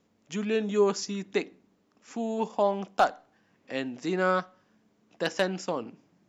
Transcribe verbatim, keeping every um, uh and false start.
Julian Yeo See Teck Foo Hong Tatt and Zena Tessensohn